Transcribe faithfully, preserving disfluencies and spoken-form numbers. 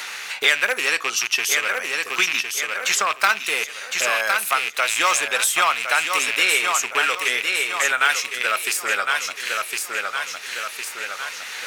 e andare a vedere cosa è successo veramente. Quindi successo ci sono tante, ci sono tante eh, fantasiose eh, versioni, tante idee versioni, su quello che idee, è la nascita della festa della donna. Della festa della donna.